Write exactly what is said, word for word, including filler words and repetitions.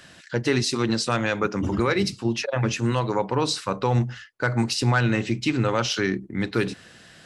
Хотели сегодня с вами об этом поговорить. Получаем очень много вопросов о том, как максимально эффективны ваши методики.